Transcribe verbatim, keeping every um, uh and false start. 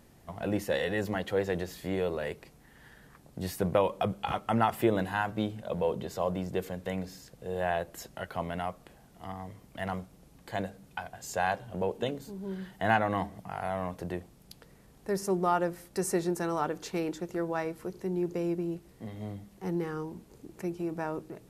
At least it is my choice. I just feel like just about, I'm not feeling happy about just all these different things that are coming up. Um, and I'm kind of sad about things. Mm-hmm. And I don't know. I don't know what to do. There's a lot of decisions and a lot of change with your wife, with the new baby, mm-hmm. and now thinking about